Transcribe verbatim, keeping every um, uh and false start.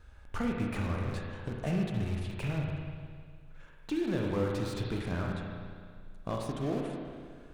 Pray be kind, and aid me if you can. Do you know where it is to be found? Asked the dwarf.